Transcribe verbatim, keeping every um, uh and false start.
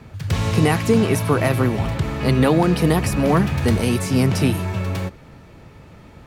Connecting is for everyone, and no one connects more than A T and T.